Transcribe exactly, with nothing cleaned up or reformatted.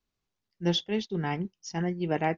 Després d'un any s'han alliberat